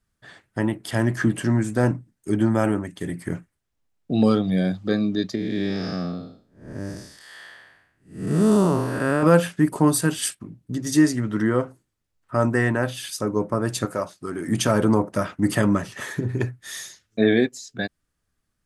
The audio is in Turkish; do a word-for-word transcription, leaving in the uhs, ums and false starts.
Hani kendi kültürümüzden ödün vermemek gerekiyor. Umarım ya. Ben de Beraber bir konser gideceğiz gibi duruyor. Hande Yener, Sagopa ve Çakal. Böyle üç ayrı nokta. Mükemmel. evet ben